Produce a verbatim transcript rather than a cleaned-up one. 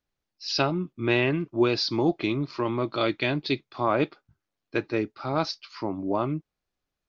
Some men were smoking from a gigantic pipe that they passed from one